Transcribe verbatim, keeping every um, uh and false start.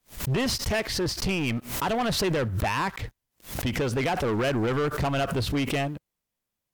this Texas team, I don't want to say they're back because they got the Red River coming up this weekend.